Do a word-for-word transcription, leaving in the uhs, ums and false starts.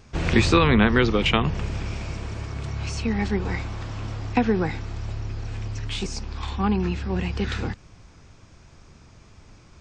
Are you still having nightmares about Shauna? I see her everywhere. Everywhere. It's like she's haunting me for what I did to her.